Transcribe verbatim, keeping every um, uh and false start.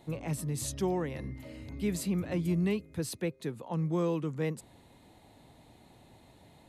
as an historian gives him a unique perspective on world events.